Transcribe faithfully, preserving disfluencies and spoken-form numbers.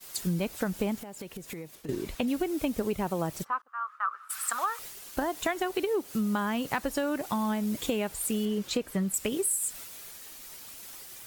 From Nick from Fantastic History of Food. And you wouldn't think that we'd have a lot to talk about that was similar, but turns out we do. My episode on K F C Chicks in Space